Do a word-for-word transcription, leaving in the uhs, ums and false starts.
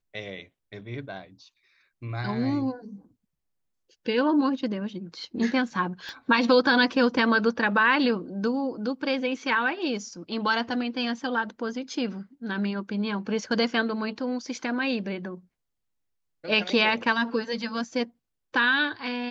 É, é verdade. Mas Então, pelo amor de Deus, gente, impensável. Mas voltando aqui ao tema do trabalho, do, do presencial é isso. Embora também tenha seu lado positivo, na minha opinião. Por isso que eu defendo muito um sistema híbrido. eu É que também é gosto. aquela coisa de você tá